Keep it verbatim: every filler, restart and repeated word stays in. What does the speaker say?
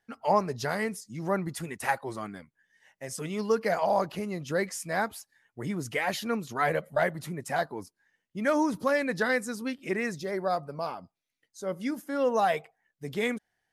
on the Giants, you run between the tackles on them. And so you look at all Kenyon Drake snaps where he was gashing them right up, right between the tackles. You know who's playing the Giants this week? It is J-Rob the Mob. So if you feel like the game's